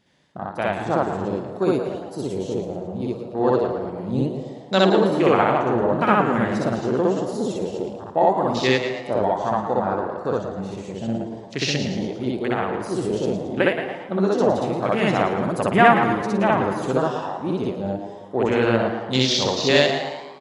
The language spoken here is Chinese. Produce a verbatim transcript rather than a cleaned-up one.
啊，在学校里面也会比自学是容易很多的一个原因。那么问题就来了，就是我们大部分人现在其实都是自学摄影，包括那些在网上购买了我的课程的那些学生们，这是你们也可以归纳为自学摄影一类。那么在这种前提条件下，我们怎么样可以尽量的学得好一点呢？我觉得你首先